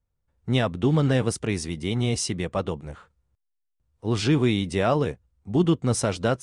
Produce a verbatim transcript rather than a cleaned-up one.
необдуманное воспроизведение себе подобных. Лживые идеалы будут насаждаться